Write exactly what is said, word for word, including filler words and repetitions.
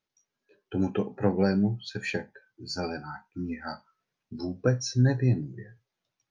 Tomuto problému se však Zelená kniha vůbec nevěnuje.